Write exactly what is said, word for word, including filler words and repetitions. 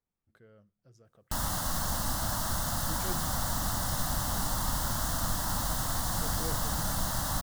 ezzel kapcsolatban. Úgyhogy